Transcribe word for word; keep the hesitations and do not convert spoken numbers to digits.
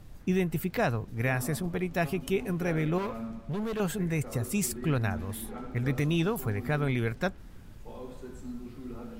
identificado gracias a un peritaje que reveló números de chasis clonados. El detenido fue dejado en libertad